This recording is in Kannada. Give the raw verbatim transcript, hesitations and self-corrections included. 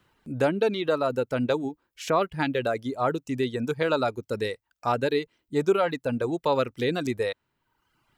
ದಂಡ ನೀಡಲಾದ ತಂಡವು ಶಾರ್ಟ್ ಹ್ಯಾಂಡೆಡ್ ಆಗಿ ಆಡುತ್ತಿದೆ ಎಂದು ಹೇಳಲಾಗುತ್ತದೆ, ಆದರೆ ಎದುರಾಳಿ ತಂಡವು ಪವರ್ ಪ್ಲೇನಲ್ಲಿದೆ.